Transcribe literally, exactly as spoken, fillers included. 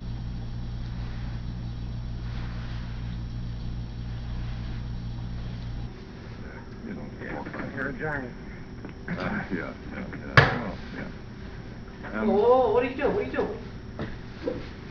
You're a giant. Uh, yeah, yeah, yeah. Well, yeah. Um, whoa, whoa, whoa, what are you doing? What are you doing?